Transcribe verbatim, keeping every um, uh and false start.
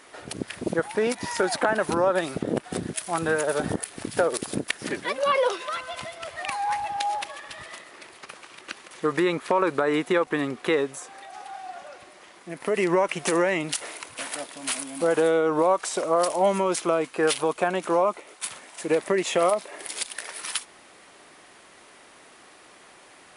your feet, so it's kind of rubbing on the toes. We're being followed by Ethiopian kids in a pretty rocky terrain where the rocks are almost like a volcanic rock, so they're pretty sharp.